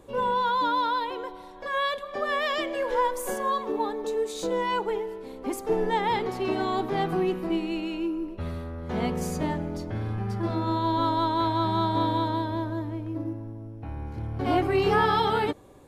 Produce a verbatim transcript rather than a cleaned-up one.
rhyme. And when you have someone to share with, there's plenty of everything except time. Every hour